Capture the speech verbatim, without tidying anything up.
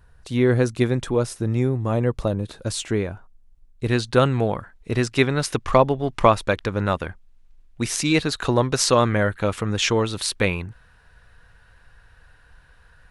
The year has given to us the new minor planet, Astrea. It has done more. It has given us the probable prospect of another. We see it as Columbus saw America from the shores of Spain.